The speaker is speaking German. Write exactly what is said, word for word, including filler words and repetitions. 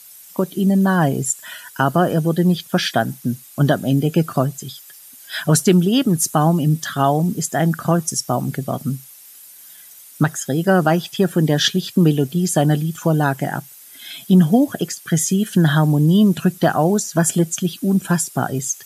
Gott ihnen nahe ist, aber er wurde nicht verstanden und am Ende gekreuzigt. Aus dem Lebensbaum im Traum ist ein Kreuzesbaum geworden. Max Reger weicht hier von der schlichten Melodie seiner Liedvorlage ab. In hochexpressiven Harmonien drückt er aus, was letztlich unfassbar ist.